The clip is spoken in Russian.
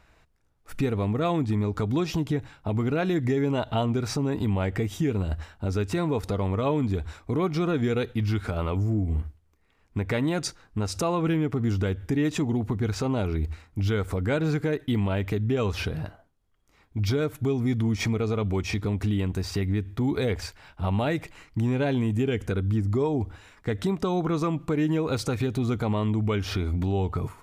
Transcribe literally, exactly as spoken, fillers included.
В первом раунде мелкоблочники обыграли Гевина Андерсона и Майка Хирна, а затем во втором раунде Роджера Вера и Джихана Ву. Наконец, настало время побеждать третью группу персонажей – Джеффа Гарзика и Майка Белшея. Джефф был ведущим разработчиком клиента Segwit два икс, а Майк, генеральный директор BitGo, каким-то образом принял эстафету за команду больших блоков.